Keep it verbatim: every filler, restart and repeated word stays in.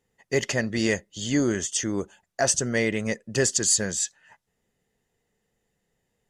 It can be used to estimating distances.